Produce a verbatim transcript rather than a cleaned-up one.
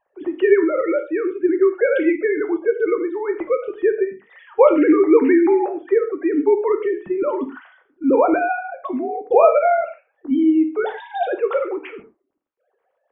Si quiere una relación, tiene que buscar a alguien que le guste hacer lo mismo veinticuatro siete. O al menos lo mismo un cierto tiempo, porque si no, no van a como cuadrar y pues a chocar mucho.